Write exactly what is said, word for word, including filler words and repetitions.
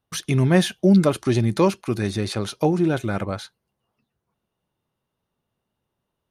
i només un dels progenitors protegeix els ous i les larves.